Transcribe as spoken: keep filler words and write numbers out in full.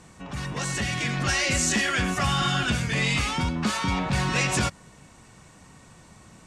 What's taking place here in front of me?